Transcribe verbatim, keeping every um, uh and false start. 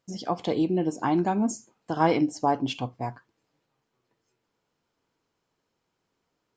sich auf der Ebene des Einganges, drei im zweiten Stockwerk.